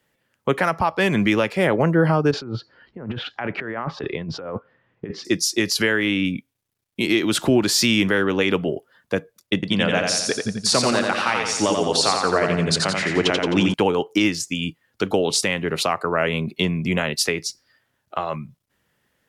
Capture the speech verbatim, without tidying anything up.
would kind of pop in and be like, hey, I wonder how this is, you know, just out of curiosity. And so it's, it's, it's very, it was cool to see and very relatable that, it, you know, you know that's, that's someone at the highest level of soccer writing in this country, which I believe Doyle is the, the gold standard of soccer writing in the United States. Um,